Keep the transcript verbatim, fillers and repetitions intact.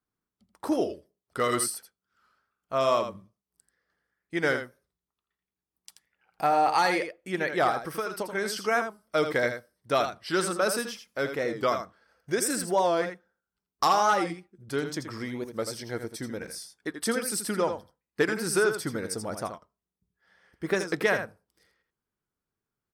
Cool, Ghost. Um, you know, uh, I, you know, yeah, I prefer to talk on Instagram. Okay, done. She doesn't message. Okay, done. This is why I don't agree with messaging her for two minutes. It, two minutes is too long. They don't deserve two minutes of my time. Because, again,